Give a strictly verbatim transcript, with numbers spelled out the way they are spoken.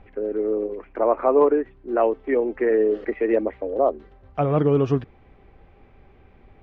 de los trabajadores la opción que, que sería más favorable. A lo largo de los últimos